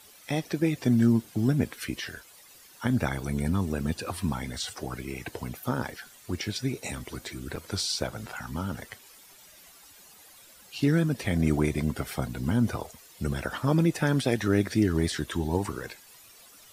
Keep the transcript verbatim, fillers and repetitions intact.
Activate the new limit feature. I'm dialing in a limit of minus forty-eight point five, which is the amplitude of the seventh harmonic. Here I'm attenuating the fundamental, no matter how many times I drag the eraser tool over it.